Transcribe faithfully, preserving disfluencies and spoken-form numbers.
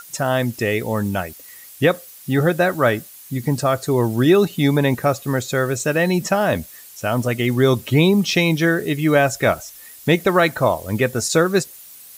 time, day, or night. Yep, you heard that right. You can talk to a real human in customer service at any time. Sounds like a real game changer if you ask us. Make the right call and get the service